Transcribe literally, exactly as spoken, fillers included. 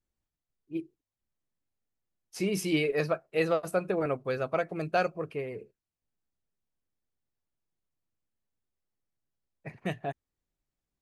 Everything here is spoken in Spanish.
Y sí, sí, es, ba- es bastante bueno, pues da para comentar porque